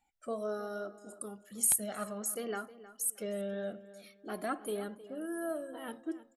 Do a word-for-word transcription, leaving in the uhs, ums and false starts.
pour, euh, pour qu'on puisse avancer là. Parce que la date est un peu, un peu